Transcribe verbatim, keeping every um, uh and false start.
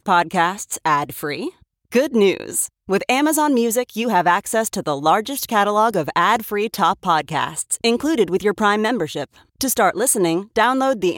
Podcasts ad-free? Good news. With Amazon Music, you have access to the largest catalog of ad-free top podcasts included with your Prime membership. To start listening, download the